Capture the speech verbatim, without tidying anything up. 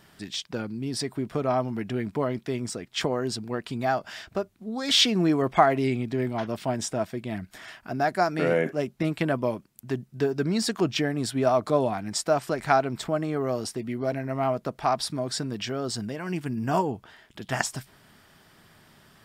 the music we put on when we're doing boring things like chores and working out, but wishing we were partying and doing all the fun stuff again. And that got me right. like thinking about the, the the musical journeys we all go on and stuff like how them twenty year olds, they be running around with the Pop Smokes and the drills and they don't even know that that's the